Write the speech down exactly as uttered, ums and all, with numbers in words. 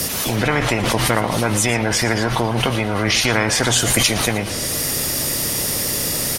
In breve tempo però l'azienda si è resa conto di non riuscire a essere sufficientemente